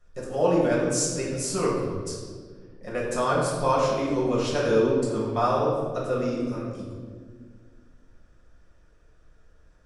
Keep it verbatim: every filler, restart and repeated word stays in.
At all events, they encircled, and at times partially overshadowed a mouth utterly unequal.